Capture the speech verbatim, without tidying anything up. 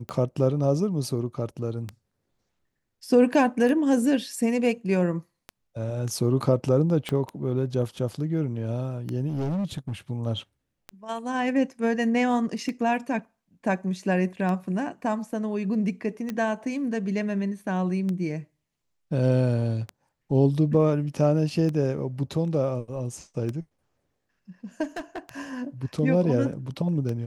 Kartların hazır mı, soru kartların? Soru kartlarım hazır. Seni bekliyorum. Ee, soru kartların da çok böyle cafcaflı görünüyor ha. Yeni yeni mi çıkmış bunlar? Vallahi evet böyle neon ışıklar tak, takmışlar etrafına. Tam sana uygun dikkatini dağıtayım da bilememeni sağlayayım diye. Ee, oldu bari bir tane şey de o buton da al- alsaydık. Buton Yok var onu ya, buton mu deniyor?